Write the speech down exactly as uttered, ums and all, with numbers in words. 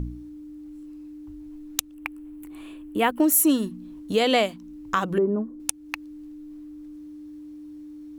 Yakusin yele ablenu.